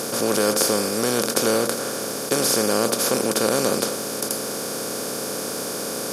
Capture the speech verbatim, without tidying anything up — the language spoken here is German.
wurde er zum Minute Clerk im Senat von Utah ernannt.